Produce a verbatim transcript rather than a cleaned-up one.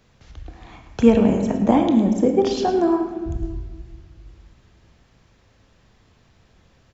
Первое задание завершено.